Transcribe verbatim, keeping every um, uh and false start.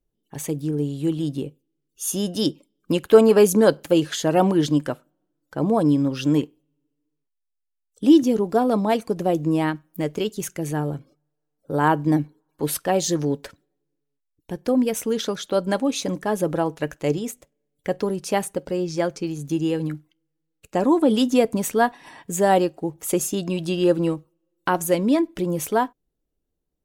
— осадила ее Лидия. «Сиди, никто не возьмет твоих шаромыжников. Кому они нужны?» Лидия ругала Мальку два дня, на третий сказала: «Ладно, пускай живут». Потом я слышал, что одного щенка забрал тракторист, который часто проезжал через деревню. Второго Лидия отнесла за реку в соседнюю деревню, а взамен принесла